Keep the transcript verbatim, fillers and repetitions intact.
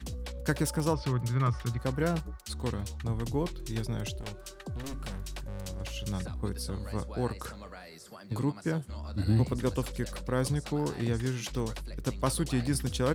Как я сказал, сегодня двенадцатого декабря, скоро Новый год. Я знаю, что Лука, ваша жена, находится в орг-группе mm-hmm. по подготовке к празднику. И я вижу, что это, по сути, единственный человек,